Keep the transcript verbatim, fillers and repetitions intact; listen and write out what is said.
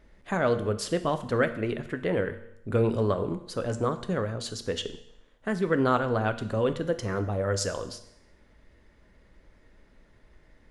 Harold would slip off directly after dinner, going alone so as not to arouse suspicion, as we were not allowed to go into the town by ourselves.